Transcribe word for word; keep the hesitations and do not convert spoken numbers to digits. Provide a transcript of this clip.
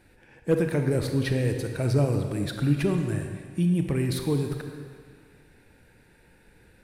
Это когда случается, казалось бы, исключенное и не происходит